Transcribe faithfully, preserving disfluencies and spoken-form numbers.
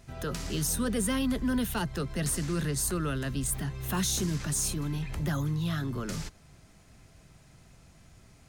Il suo design non è fatto per sedurre solo alla vista, fascino e passione da ogni angolo.